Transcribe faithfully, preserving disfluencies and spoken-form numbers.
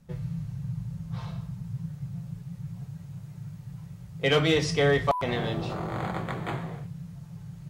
It'll be a scary fucking image.